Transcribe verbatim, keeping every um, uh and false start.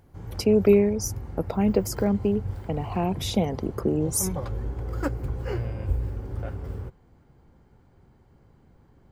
Two beers, a pint of scrumpy, and a half shandy, please.